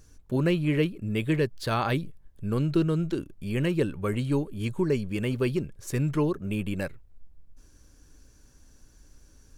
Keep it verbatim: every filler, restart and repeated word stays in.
புனைஇழை நெகிழச் சாஅய் நொந்துநொந்து இனையல் வழியோ இகுளை வினைவயின் சென்றோர் நீடினர்